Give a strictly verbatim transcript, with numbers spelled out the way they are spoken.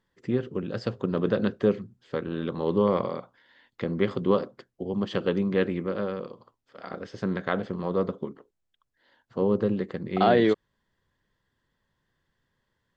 كتير، وللأسف كنا بدأنا الترم فالموضوع كان بياخد وقت وهم شغالين جري بقى، على أساس إنك عارف الموضوع ده كله. فهو ده اللي كان إيه. ايوه.